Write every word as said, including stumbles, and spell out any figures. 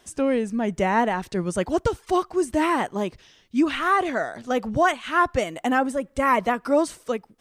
story is my dad after was like, what the fuck was that? Like, you had her. Like, what happened? And I was like, Dad, that girl's like